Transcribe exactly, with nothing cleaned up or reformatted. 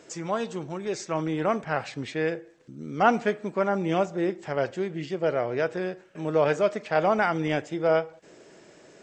سیمای جمهوری اسلامی ایران پخش میشه، من فکر میکنم نیاز به یک توجه ویژه و رعایت ملاحظات کلان امنیتی و